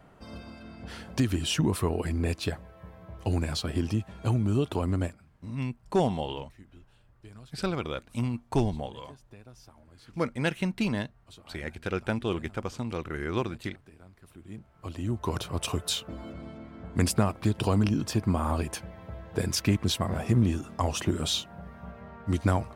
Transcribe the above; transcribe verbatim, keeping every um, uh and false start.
Det vil syvogfyrre-årige Nadja, og hun er så heldig, at hun møder drømmemanden. Incómodo. Es la verdad, incómodo. Bueno, en Argentina, sí, hay que estar al tanto de lo que está pasando alrededor de Chile. Og leve godt og trygt. Men snart bliver drømmelivet til et mareridt, da en skæbnesvanger hemmelighed afsløres. Mit navn